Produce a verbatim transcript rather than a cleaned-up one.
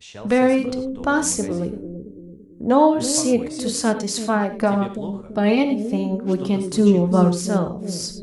Very possibly. Nor seek to satisfy God by anything we can do of ourselves.